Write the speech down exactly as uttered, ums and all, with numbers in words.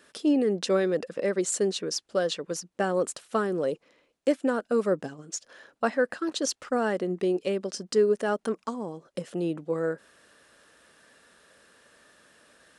keen enjoyment of every sensuous pleasure was balanced finally, if not overbalanced, by her conscious pride in being able to do without them all, if need were.